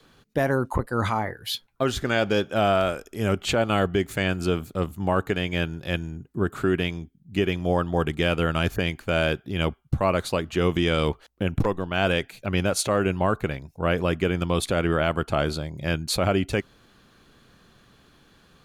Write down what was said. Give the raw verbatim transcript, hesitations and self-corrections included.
better, quicker hires. I was just going to add that, uh, you know, Chad and I are big fans of of marketing and, and recruiting getting more and more together. And I think that, you know, products like Joveo and programmatic, I mean, that started in marketing, right? Like getting the most out of your advertising. And so how do you take